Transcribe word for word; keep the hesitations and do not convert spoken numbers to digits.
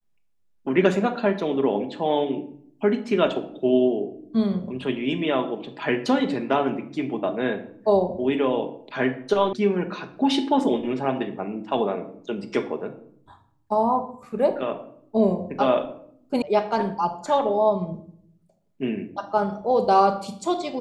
우리가 생각할 정도로 엄청 퀄리티가 좋고 응. 엄청 유의미하고 엄청 발전이 된다는 느낌보다는 어. 오히려 발전 느낌을 갖고 싶어서 오는 사람들이 많다고 나는 좀 느꼈거든. 아, 그래? 그러니까, 어. 아, 그러니까, 그냥 약간 나처럼 음, 약간 어, 나 뒤처지고